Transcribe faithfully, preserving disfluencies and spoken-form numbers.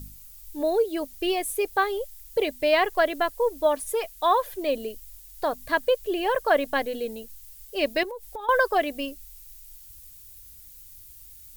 ମୁଁ U P S C ପାଇଁ prepare କରିବାକୁ ବର୍ଷେ ଅଫ୍ ନେଲି, ତଥାପି କ୍ଲିୟର୍ କରିପାରିଲିନି । ଏବେ ମୁଁ କ'ଣ କରିବି?